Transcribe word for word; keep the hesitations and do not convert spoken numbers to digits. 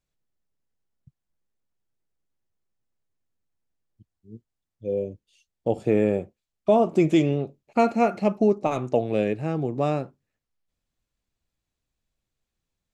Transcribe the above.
เออโอเคก็จริงๆถ้าถ้าถ้าพูดตามตรงเลยถ้าสมมติว่า